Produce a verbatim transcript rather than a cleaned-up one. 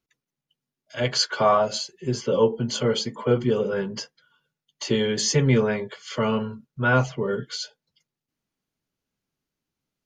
Xcos is the open-source equivalent to Simulink from MathWorks.